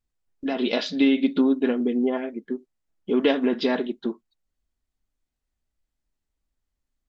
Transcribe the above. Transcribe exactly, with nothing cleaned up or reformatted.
dari S D gitu drum bandnya gitu. Ya udah belajar gitu.